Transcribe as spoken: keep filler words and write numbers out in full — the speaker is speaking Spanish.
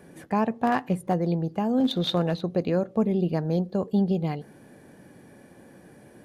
Scarpa está delimitado en su zona superior por el ligamento inguinal.